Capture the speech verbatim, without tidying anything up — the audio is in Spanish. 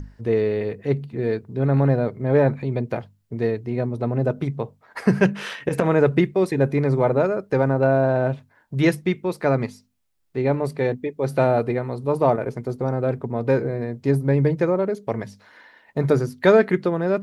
de, equ- eh, de una moneda, me voy a inventar, de, digamos, la moneda Pipo. Esta moneda Pipo, si la tienes guardada, te van a dar diez pipos cada mes. Digamos que el pipo está, digamos, dos dólares, entonces te van a dar como de, eh, diez, veinte dólares por mes. Entonces, cada criptomoneda